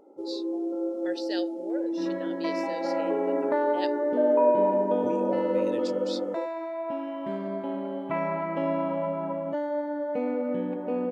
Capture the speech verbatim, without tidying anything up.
Our self-worth should not be associated with our net worth. We are managers.